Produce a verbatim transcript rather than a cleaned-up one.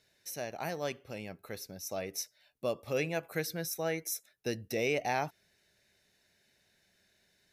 said, I like putting up Christmas lights, but putting up Christmas lights the day after